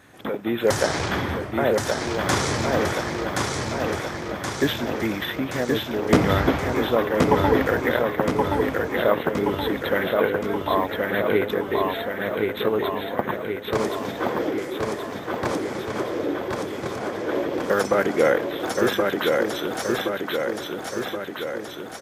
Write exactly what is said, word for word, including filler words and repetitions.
So these are facts. So these are facts. This is Beast. He handles the radar. He handles like our radar guy. South moves. He turns out and moves. He turns that page at base. Turn that page. So let's move. That page. So let's move. That page. So let's move. Everybody guys. Everybody guys. Everybody guys. Everybody guys.